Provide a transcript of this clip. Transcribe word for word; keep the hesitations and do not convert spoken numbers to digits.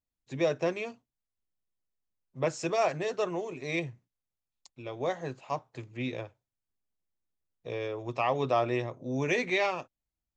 دي بيئة تانية. بس بقى نقدر نقول ايه، لو واحد اتحط في بيئة آه، واتعود عليها ورجع